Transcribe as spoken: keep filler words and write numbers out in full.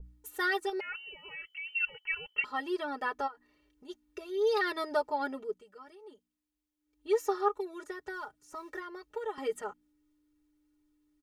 साँझमा हलिरहँदा त निकै आनन्दको अनुभूति गरेँ नि। यो सहरको ऊर्जा त संक्रामक पो रहेछ।